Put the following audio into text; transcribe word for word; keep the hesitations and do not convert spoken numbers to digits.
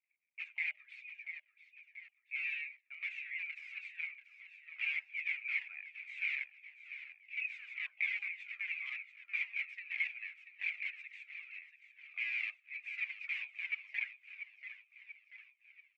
is all perceived. And unless you're in the system, uh, you don't know that. So cases are always turning on what gets into evidence and what gets excluded. Uh, in civil trials, live in court.